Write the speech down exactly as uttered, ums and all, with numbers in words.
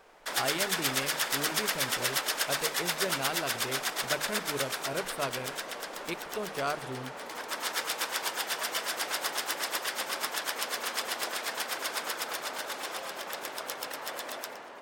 I M D ਨੇ ਪੂਰਬੀ central ਅਤੇ ਇਸ ਦੇ ਨਾਲ ਲੱਗਦੇ ਦੱਖਣ ਪੂਰਬ ਅਰਬ ਸਾਗਰ ਇੱਕ ਤੋਂ ਚਾਰ ਜੂਨ